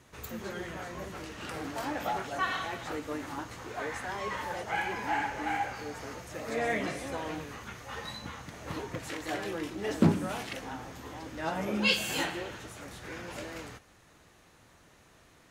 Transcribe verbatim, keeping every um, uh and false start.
I thought about like actually going off to the other side, but I didn't think that there was like a very nice. So it was like for this one garage. Nice.